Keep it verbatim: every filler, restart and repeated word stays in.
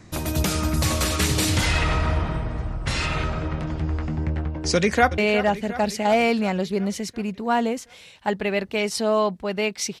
Acercarse a él ni a los bienes espirituales, al prever que eso puede exigir